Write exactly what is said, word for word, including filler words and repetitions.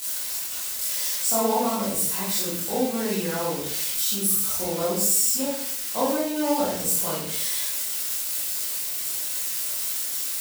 So Mama is actually over a year old. She's close, yeah, over a year old at this point.